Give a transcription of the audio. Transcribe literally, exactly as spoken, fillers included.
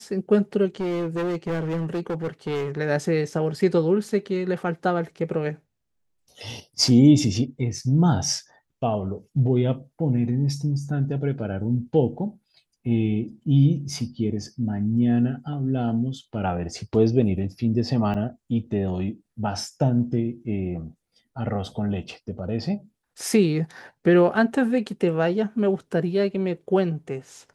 encuentro que debe quedar bien rico porque le da ese saborcito dulce que le faltaba al que probé. Sí, sí, sí. Es más, Pablo, voy a poner en este instante a preparar un poco eh, y si quieres, mañana hablamos para ver si puedes venir el fin de semana y te doy bastante eh, arroz con leche, ¿te parece? Sí, pero antes de que te vayas, me gustaría que me cuentes.